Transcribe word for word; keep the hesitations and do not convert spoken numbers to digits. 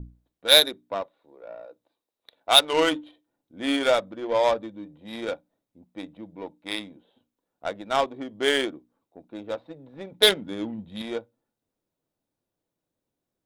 Very papo furado. À noite, Lira abriu a ordem do dia, impediu bloqueios. Aguinaldo Ribeiro, com quem já se desentendeu um dia,